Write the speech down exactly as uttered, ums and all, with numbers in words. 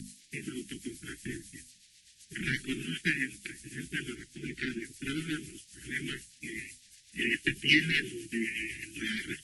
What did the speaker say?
y la autocomplacencia. Reconozca el presidente de la República de entrada los problemas que, que se tienen de la